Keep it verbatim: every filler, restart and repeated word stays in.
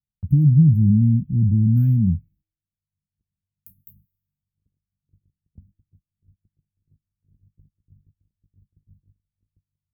tó gùn jù ní odò Náílì.